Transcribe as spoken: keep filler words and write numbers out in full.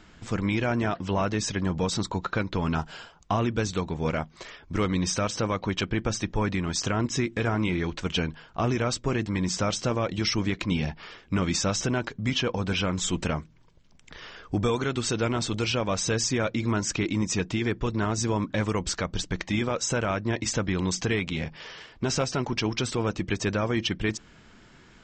formiranja vlade Srednjobosanskog kantona, ali bez dogovora. Broj ministarstava koji će pripasti pojedinoj stranci ranije je utvrđen, ali raspored ministarstava još uvijek nije. Novi sastanak bit će održan sutra. U Beogradu se danas održava sesija Igmanske inicijative pod nazivom Europska perspektiva, saradnja i stabilnost regije. Na sastanku će učestvovati predsjedavajući predsjednik